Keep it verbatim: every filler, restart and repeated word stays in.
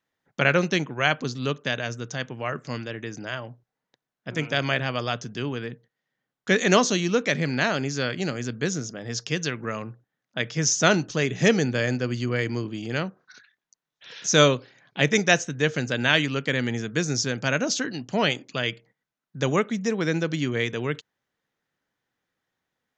But I don't think rap was looked at as the type of art form that it is now. I think mm. that might have a lot to do with it. And also, you look at him now, and he's a you know he's a businessman. His kids are grown. Like his son played him in the N W A movie, you know. So I think that's the difference. And now you look at him, and he's a businessman. But at a certain point, like the work we did with N W A, the work